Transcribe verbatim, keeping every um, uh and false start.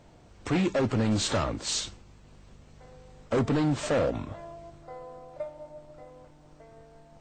Pre-opening stance. Opening form.